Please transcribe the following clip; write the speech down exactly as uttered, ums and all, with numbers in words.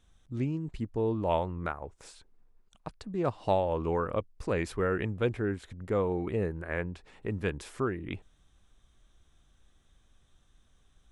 Lean people, long mouths. Ought to be a hall or a place where inventors could go in and invent free.